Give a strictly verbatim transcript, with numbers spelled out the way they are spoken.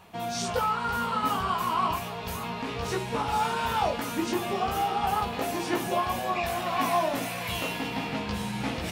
Stop! It's your fault! It's your fault! It's your fault!